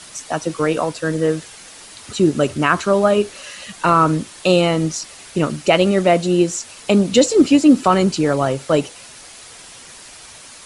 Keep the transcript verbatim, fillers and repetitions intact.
That's a great alternative to like natural light. Um, and, you know, getting your veggies and just infusing fun into your life. Like,